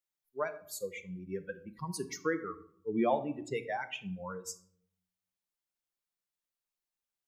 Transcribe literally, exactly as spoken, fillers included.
threat of social media, but it becomes a trigger where we all need to take action more, is